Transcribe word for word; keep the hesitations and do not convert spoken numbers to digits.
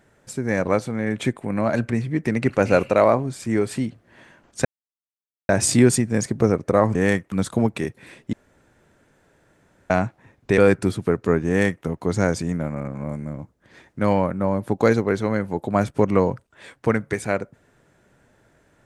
Usted tiene razón en el hecho de que uno al principio tiene que pasar trabajo sí o sí. O sea, sí o sí tienes que pasar trabajo. Eh, No es como que ya te lo de tu super proyecto, cosas así. No, no, no, no. No, no no me enfoco a eso, por eso me enfoco más por lo, por empezar